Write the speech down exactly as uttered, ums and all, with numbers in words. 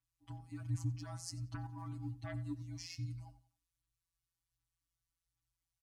dove a rifugiarsi intorno alle montagne di Yoshino.